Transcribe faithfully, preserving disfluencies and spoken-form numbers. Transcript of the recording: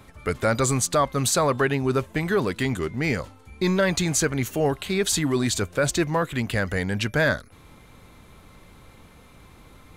But that doesn't stop them celebrating with a finger-licking good meal. In nineteen seventy-four, K F C released a festive marketing campaign in Japan.